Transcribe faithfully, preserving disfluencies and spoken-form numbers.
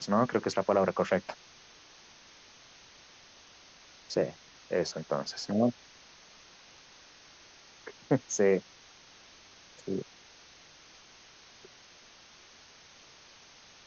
¿no? Creo que es la palabra correcta. Sí, eso entonces, ¿no? Sí, sí.